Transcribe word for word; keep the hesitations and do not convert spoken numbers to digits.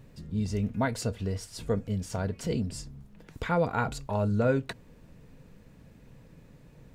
using Microsoft Lists from inside of Teams. Power Apps are low